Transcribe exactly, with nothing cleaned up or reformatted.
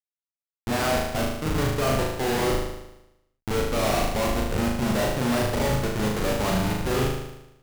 Now, as we've done before with uh, market investment license, if you look it up on YouTube,